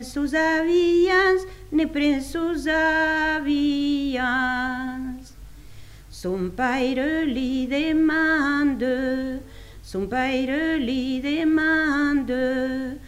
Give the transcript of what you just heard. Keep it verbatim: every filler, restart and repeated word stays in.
Princesos avians, ne princesos avians. Son père li demande, son père li demande,